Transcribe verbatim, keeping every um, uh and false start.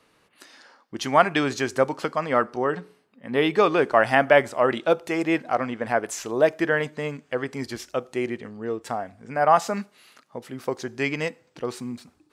What you want to do is just double click on the artboard. And there you go. Look, our handbag's already updated. I don't even have it selected or anything. Everything's just updated in real time. Isn't that awesome? Hopefully folks are digging it. Throw some